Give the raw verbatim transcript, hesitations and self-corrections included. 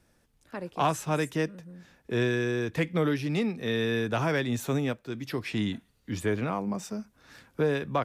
Hareketsiz. Az hareket, hı hı. E, teknolojinin e, daha evvel insanın yaptığı birçok şeyi üzerine alması ve bak